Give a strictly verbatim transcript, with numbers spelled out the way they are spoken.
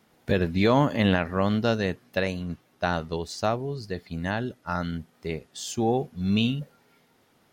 Perdió en la ronda de treintadosavos de final ante Suo Mi